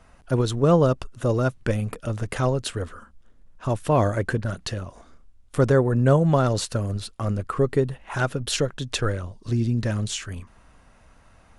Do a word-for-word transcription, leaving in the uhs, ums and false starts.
I was well up the left bank of the Cowlitz River. How far I could not tell, for there were no milestones on the crooked, half-obstructed trail leading downstream.